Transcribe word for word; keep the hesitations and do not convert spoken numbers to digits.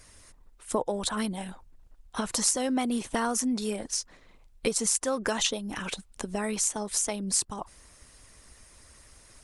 For aught I know, after so many thousand years, it is still gushing out of the very self-same spot.